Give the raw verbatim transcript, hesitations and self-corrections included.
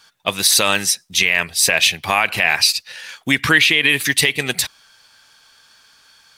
of the Suns Jam Session podcast. We appreciate it if you're taking the time